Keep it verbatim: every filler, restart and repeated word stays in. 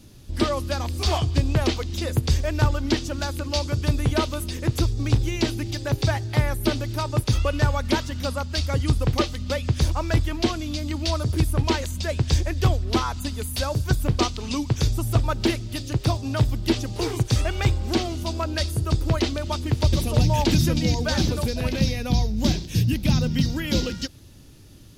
Girls that I fucked and never kissed, and I'll admit you lasted longer than the others. It took me years to get that fat ass under covers, but now I got you cause I think I used the perfect bait. I'm making money and you want a piece of my estate, and don't lie to yourself, it's about the loot. So suck my dick, get your coat and don't forget your boots, and make room for my next appointment. Watch me fuck up so long, you need back to the point. You gotta be real and get